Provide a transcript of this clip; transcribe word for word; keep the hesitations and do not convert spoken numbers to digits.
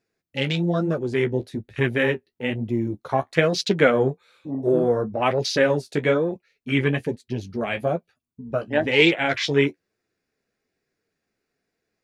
anyone that was able to pivot and do cocktails to go mm-hmm. or bottle sales to go, even if it's just drive up, but yeah. they actually